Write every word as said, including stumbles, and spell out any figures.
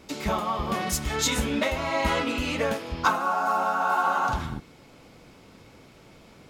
Comes, she's a man-eater. Ah.